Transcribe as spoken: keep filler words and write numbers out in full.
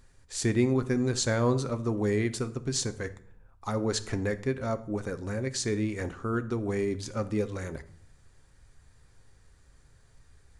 Sitting within the sounds of the waves of the Pacific, I was connected up with Atlantic City and heard the waves of the Atlantic.